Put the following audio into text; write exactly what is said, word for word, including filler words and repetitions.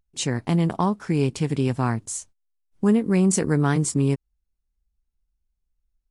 nature and in all creativity of arts. When it rains, it reminds me of